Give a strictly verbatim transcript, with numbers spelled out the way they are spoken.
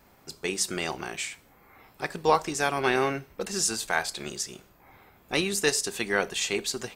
is base mail mesh. I could block these out on my own, but this is just fast and easy. I use this to figure out the shapes of the